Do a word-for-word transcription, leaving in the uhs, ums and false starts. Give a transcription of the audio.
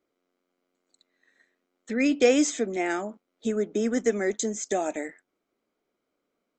Three days from now he would be with the merchant's daughter.